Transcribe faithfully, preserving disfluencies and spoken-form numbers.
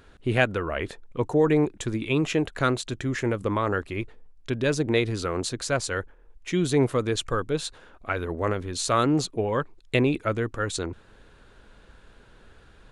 He had the right, according to the ancient constitution of the monarchy, to designate his own successor, choosing for this purpose either one of his sons or any other person.